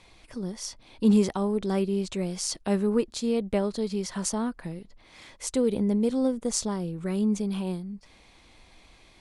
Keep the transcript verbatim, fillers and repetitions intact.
Nicholas, in his old lady's dress, over which he had belted his hussar coat, stood in the middle of the sleigh, reins in hand.